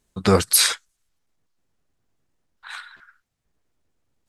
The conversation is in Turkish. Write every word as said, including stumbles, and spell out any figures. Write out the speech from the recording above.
Dört.